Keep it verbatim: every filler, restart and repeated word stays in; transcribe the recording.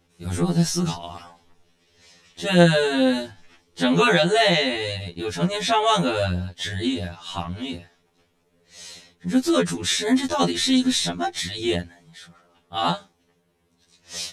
有时候在思考啊，这整个人类有成千上万个职业行业，你说做主持人这到底是一个什么职业呢？你说说啊？